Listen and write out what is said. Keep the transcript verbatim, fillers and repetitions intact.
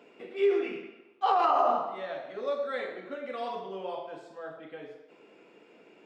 Beauty! Oh! Yeah, you look great. We couldn't get all the blue off this Smurf because